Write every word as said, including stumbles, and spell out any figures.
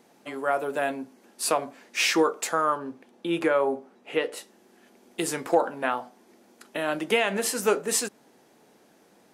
rather than some short-term ego hit is important now. And again, this is the this is